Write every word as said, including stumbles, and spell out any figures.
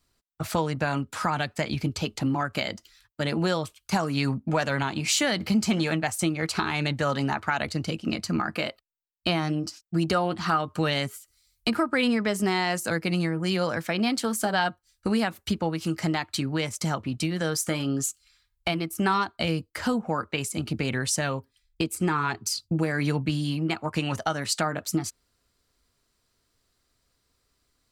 a fully blown product that you can take to market, but it will tell you whether or not you should continue investing your time in building that product and taking it to market. And we don't help with incorporating your business or getting your legal or financial set up, but we have people we can connect you with to help you do those things. And it's not a cohort-based incubator, so it's not where you'll be networking with other startups necessarily.